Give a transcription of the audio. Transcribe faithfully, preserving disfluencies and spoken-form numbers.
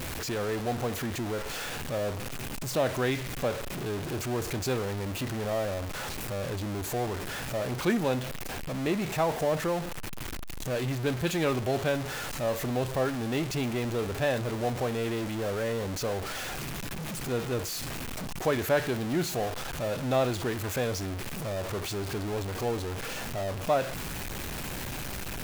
E R A, one point three two whip. Uh, it's not great, but it, it's worth considering and keeping an eye on uh, as you move forward. Uh, in Cleveland, uh, maybe Cal Quantrill. Uh, he's been pitching out of the bullpen uh, for the most part, and in eighteen games out of the pen, had a one point eight eight E R A, and so that, that's quite effective and useful. Uh, not as great for fantasy uh, purposes because he wasn't a closer, uh, but